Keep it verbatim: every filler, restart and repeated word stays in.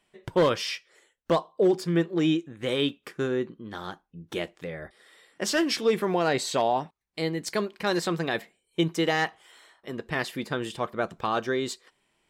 push, but ultimately they could not get there. Essentially, from what I saw, and it's kind of something I've hinted at in the past few times we talked about the Padres,